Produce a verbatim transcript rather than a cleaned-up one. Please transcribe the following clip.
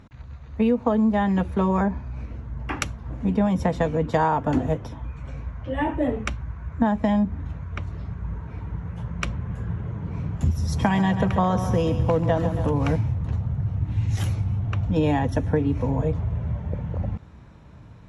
Are you holding down the floor? You're doing such a good job of it. What happened? Nothing. Just try not to fall asleep, holding down the floor. Yeah, it's a pretty boy.